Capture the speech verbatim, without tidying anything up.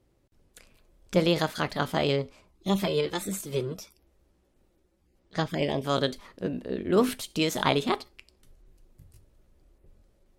Der Lehrer fragt Raphael, Raphael, was ist Wind? Raphael antwortet, Luft, die es eilig hat.